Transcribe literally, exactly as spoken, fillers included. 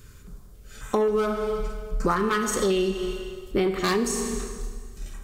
over one minus a then times